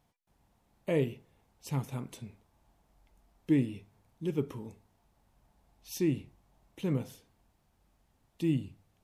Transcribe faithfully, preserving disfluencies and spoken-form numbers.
A. Southampton, B. Liverpool, C. Plymouth, D.